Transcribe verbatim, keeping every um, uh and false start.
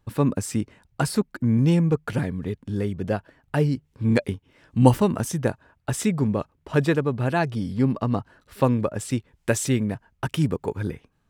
ꯃꯐꯝ ꯑꯁꯤ ꯑꯁꯨꯛ ꯅꯦꯝꯕ ꯀ꯭ꯔꯥꯏꯝ ꯔꯦꯠ ꯂꯩꯕꯗ ꯑꯩ ꯉꯛꯏ! ꯃꯐꯝ ꯑꯁꯤꯗ ꯑꯁꯤꯒꯨꯝꯕ ꯐꯖꯔꯕ ꯚꯥꯔꯥꯒꯤ ꯌꯨꯝ ꯑꯃ ꯐꯪꯕ ꯑꯁꯤ ꯇꯁꯦꯡꯅ ꯑꯀꯤꯕ ꯀꯣꯛꯍꯜꯂꯦ꯫